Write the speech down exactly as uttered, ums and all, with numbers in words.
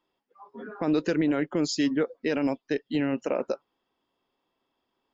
Quando terminò il consiglio era notte inoltrata.